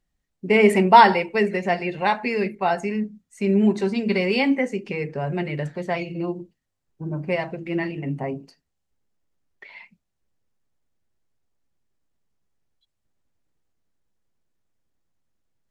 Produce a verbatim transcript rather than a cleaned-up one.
de desembale, pues de salir rápido y fácil, sin muchos ingredientes y que de todas maneras, pues ahí no, uno queda pues bien alimentadito.